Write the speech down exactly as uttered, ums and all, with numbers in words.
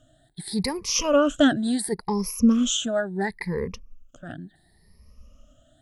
If you don't shut off that music, I'll smash your record, threatened.